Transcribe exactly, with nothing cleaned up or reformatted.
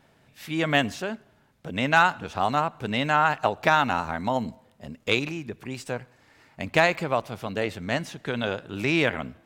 Vier mensen, Peninna, dus Hanna, Peninna, Elkana, haar man, en Eli, de priester. En kijken wat we van deze mensen kunnen leren